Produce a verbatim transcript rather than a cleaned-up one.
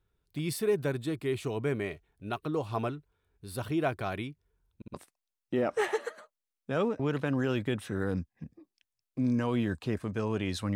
तीसरे दर्जे के शोबे में नक़्ल-ओ-हमल, ज़ख़ीरा कारी, Yeah, that would have been really good for uh, know your capabilities when